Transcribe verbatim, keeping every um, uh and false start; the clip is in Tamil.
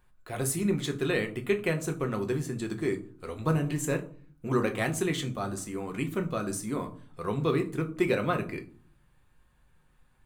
கடைசி நிமிஷத்துல டிக்கெட் கேன்சல் பண்ண உதவி செஞ்சதுக்கு ரொம்ப நன்றி சார். உங்களோட கேன்சலேஷன் பாலிசியும் ரீஃபண்ட் பாலிசியும் ரொம்பவே திருப்திகரமா இருக்கு.